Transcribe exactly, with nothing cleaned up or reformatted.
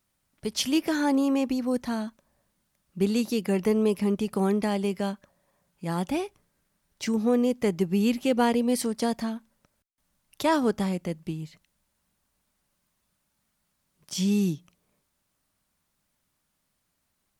पिछली कहानी में भी वो था, बिल्ली की गर्दन में घंटी कौन डालेगा, याद है? चूहों ने तदबीर के बारे में सोचा था। क्या होता है तदबीर? जी,